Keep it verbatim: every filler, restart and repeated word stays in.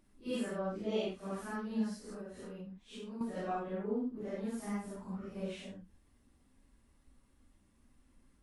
Isabel delayed for some minutes to go to him. She moved about the room with a new sense of complication.